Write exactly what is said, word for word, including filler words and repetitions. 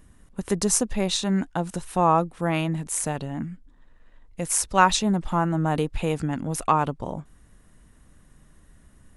With the dissipation of the fog, rain had set in. Its splashing upon the muddy pavement was audible.